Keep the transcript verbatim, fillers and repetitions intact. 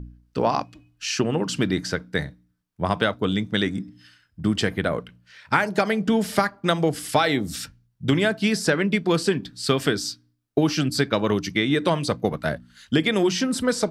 तो आप show notes में देख सकते हैं, वहां पे आपको लिंक मिलेगी, do check it out. And coming to fact number five, दुनिया की सेवेंटी परसेंट सर्फेस ओशन से कवर हो चुकी है, ये तो हम सबको पता है, लेकिन ओशंस में सब